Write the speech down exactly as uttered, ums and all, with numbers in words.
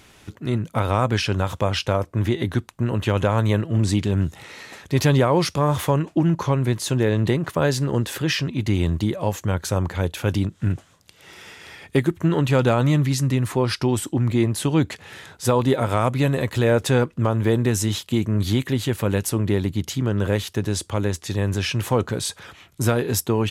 in arabische Nachbarstaaten wie Ägypten und Jordanien umsiedeln. Netanjahu sprach von unkonventionellen Denkweisen und frischen Ideen, die Aufmerksamkeit verdienten. Ägypten und Jordanien wiesen den Vorstoß umgehend zurück. Saudi-Arabien erklärte, man wende sich gegen jegliche Verletzung der legitimen Rechte des palästinensischen Volkes, sei es durch